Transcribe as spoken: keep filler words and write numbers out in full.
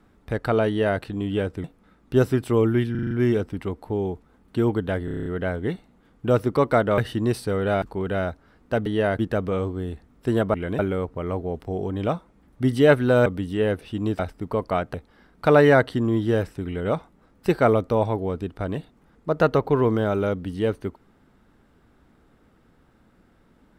페칼라야 키뉴야스 비아스트로 루루이 아스트로코 게오가다게 요다게 너스코카도 히니스오라 고다 타비야 비타버게 세냐발레네 알로 폴로고 포오니라 비지에프 라 비지에프 히니스 아스트코카테 칼라야 키뉴야스 글로 티칼로토 하고 디파네 바타토 코로메 알라 비지에프